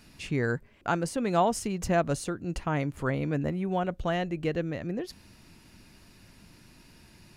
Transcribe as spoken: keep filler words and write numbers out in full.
here. I'm assuming all seeds have a certain time frame, and then you want to plan to get them. I mean, there's